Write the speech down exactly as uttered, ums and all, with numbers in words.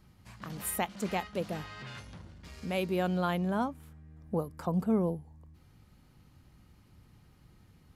and set to get bigger. Maybe online love will conquer all.